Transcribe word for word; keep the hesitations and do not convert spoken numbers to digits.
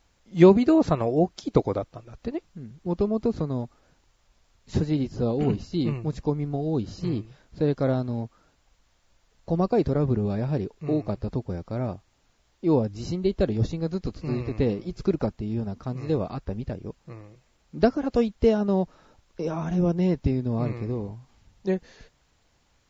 予備動作の大きいとこだったんだってね。もともとその、所持率は多いし、うん、持ち込みも多いし、うん、それからあの、細かいトラブルはやはり多かったとこやから、うん、要は地震で言ったら余震がずっと続いてて、うん、いつ来るかっていうような感じではあったみたいよ。うん、だからといって、あの、いや、あれはねえっていうのはあるけど、うん、で、